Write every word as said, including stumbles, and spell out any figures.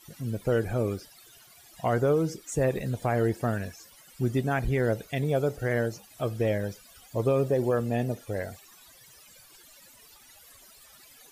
in the third hose, are those said in the fiery furnace. We did not hear of any other prayers of theirs, although they were men of prayer.